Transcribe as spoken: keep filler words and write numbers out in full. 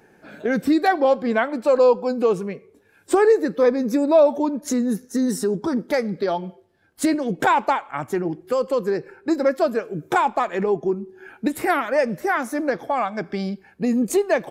因为天顶无病人，你做老君做什么？所以你是对面州老君真真受惯敬重，真有价值啊！真有做做一个，你就要做一个有价值的老君。你疼，你用疼心来看人的病，认真来看